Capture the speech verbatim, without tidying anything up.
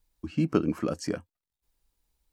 הוא היפר-אינפלציה.